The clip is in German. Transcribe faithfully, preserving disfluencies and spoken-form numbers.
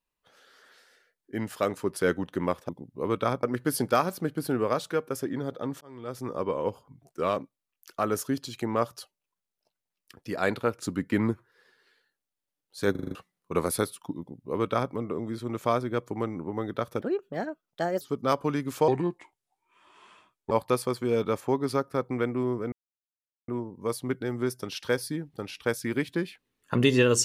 in Frankfurt sehr gut gemacht hat. Aber da hat mich bisschen, da hat es mich ein bisschen überrascht gehabt, dass er ihn hat anfangen lassen, aber auch da alles richtig gemacht. Die Eintracht zu Beginn sehr gut. Oder was heißt, aber da hat man irgendwie so eine Phase gehabt, wo man, wo man gedacht hat, ja, da jetzt wird Napoli gefordert. Auch das, was wir davor gesagt hatten, wenn du, wenn du was mitnehmen willst, dann stress sie, dann stress sie richtig. Haben die dir das